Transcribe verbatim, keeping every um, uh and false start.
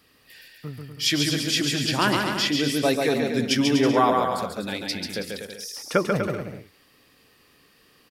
She was, she was, she was a giant. She was like a, the Julia Roberts of the nineteen fifties. Totally.